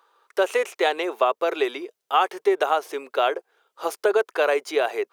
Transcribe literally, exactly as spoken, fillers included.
तसेच त्याने वापरलेली आठ ते दहा सिम कार्ड हस्तगत करायची आहेत.